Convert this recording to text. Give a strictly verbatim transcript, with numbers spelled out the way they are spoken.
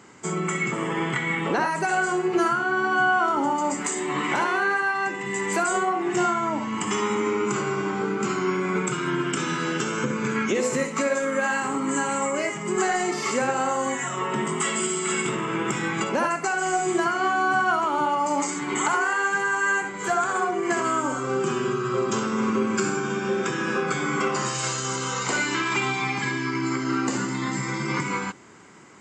And I don't know, I don't know. You stick around now, it may show. And I don't know, I don't know.